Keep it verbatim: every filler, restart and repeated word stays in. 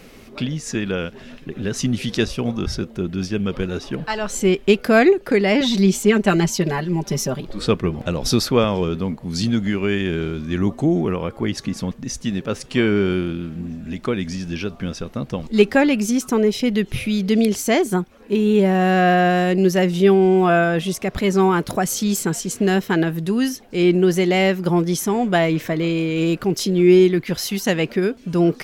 Cli, c'est la, la signification de cette deuxième appellation. Alors c'est École, Collège, Lycée International Montessori. Tout simplement. Alors ce soir, euh, donc, vous inaugurez euh, des locaux. Alors à quoi est-ce qu'ils sont destinés ? Parce que euh, l'école existe déjà depuis un certain temps. L'école existe en effet depuis deux mille seize. Et euh, nous avions euh, jusqu'à présent un trois six, un six neuf, un neuf douze. Et nos élèves grandissant, bah, il fallait continuer le cursus avec eux. Donc